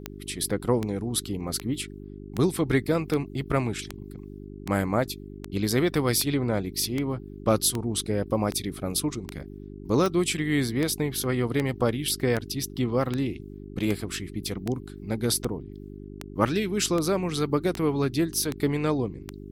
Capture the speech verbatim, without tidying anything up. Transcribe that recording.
чистокровный русский москвич, был фабрикантом и промышленником. Моя мать, Елизавета Васильевна Алексеева, по отцу русская, по матери француженка, была дочерью известной в свое время парижской артистки Варлей, приехавшей в Петербург на гастроли. Варлей вышла замуж за богатого владельца каменоломен.